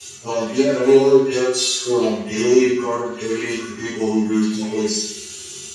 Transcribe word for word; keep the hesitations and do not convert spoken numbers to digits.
Um, yeah, anyone gets um, daily productivity for people who do things